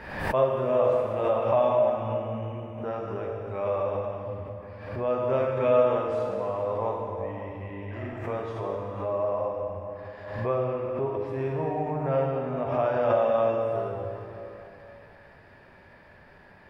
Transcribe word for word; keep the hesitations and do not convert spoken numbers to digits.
قد أفلح من تزكى وذكر اسم ربه فصلى بل تؤثرون الحياة